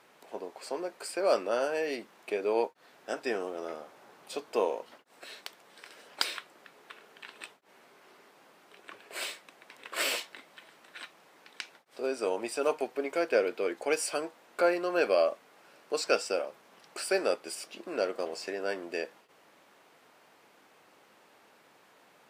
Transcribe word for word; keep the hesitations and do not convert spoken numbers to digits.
ほどそんな癖はないけど、なんていうのかな、ちょっととりあえずお店のポップに書いてある通り、これさんかい飲めばもしかしたら癖になって好きになるかもしれないんで、